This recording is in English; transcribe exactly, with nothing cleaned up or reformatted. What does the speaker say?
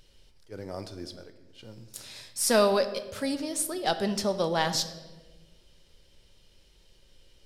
getting onto these medications? So previously, up until the last